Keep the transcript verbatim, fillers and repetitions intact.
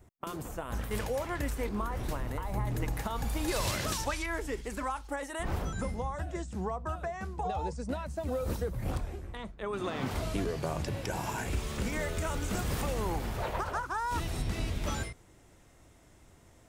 I'm Sonic. In order to save my planet, I had to come to yours. What year is it? Is The Rock president? The largest rubber band ball? No, this is not some road trip. Eh, it was lame. You were about to die. Here comes the boom.